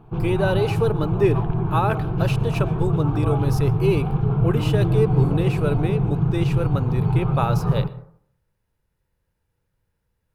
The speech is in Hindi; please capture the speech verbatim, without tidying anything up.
केदारेश्वर मंदिर आठ अष्टशंभु मंदिरों में से एक ओडिशा के भुवनेश्वर में मुक्तेश्वर मंदिर के पास है।